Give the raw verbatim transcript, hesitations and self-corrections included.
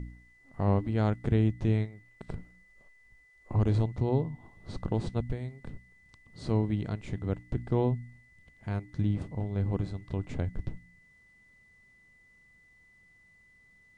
uh, we are creating horizontal scroll snapping, so we uncheck vertical and leave only horizontal checked.